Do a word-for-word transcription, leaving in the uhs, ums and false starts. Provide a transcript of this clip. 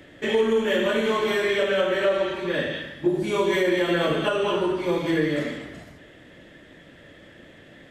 बोलूं में, मरीजों के एरिया में और डेरा मुक्ति में, मुक्तियों के एरिया में और कल्प मुक्तियों के एरिया में।